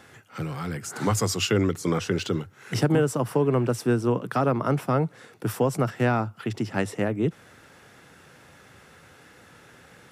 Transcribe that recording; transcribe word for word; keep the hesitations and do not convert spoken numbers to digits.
Hallo Alex, du machst das so schön mit so einer schönen Stimme. Ich habe mir das auch vorgenommen, dass wir so gerade am Anfang, bevor es nachher richtig heiß hergeht,